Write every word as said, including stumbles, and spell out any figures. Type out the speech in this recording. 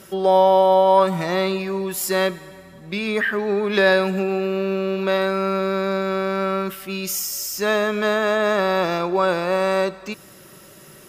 الله يسبح له من في السماوات